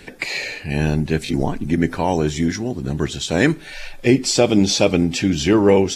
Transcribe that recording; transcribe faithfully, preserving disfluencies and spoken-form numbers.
And if you want, you give me a call as usual. The number is the same, eight seven seven, two zero